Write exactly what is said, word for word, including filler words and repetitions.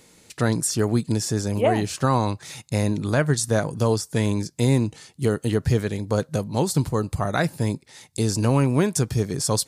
strengths, your weaknesses, and yeah. where you're strong, and leverage that those things in your your pivoting. But the most important part, I think, is knowing when to pivot. So